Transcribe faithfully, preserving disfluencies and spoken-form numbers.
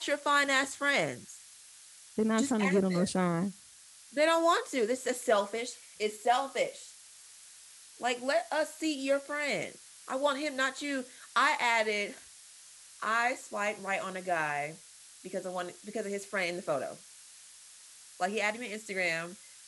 your fine ass friends. They're not Just trying to get them no shine. They don't want to. This is selfish. It's selfish. Like, let us see your friend. I want him, not you. I added, I swiped right on a guy because of one because of his friend in the photo. Like, he added me on Instagram